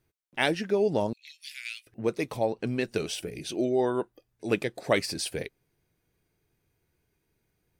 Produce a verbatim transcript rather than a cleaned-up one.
As you go along, you have what they call a mythos phase, or like a crisis phase.